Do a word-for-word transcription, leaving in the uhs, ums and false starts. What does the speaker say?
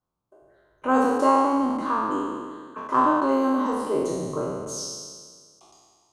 Roedd aderyn yn canu ac arodeuon hyfryd yn y gwynt.